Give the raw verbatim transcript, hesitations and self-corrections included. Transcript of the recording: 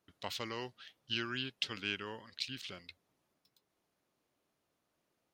mit Buffalo, Erie, Toledo und Cleveland.